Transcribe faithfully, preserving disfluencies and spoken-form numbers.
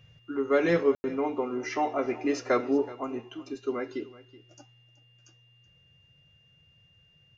Le valet revenant dans le champ avec l'escabeau en est tout estomaqué.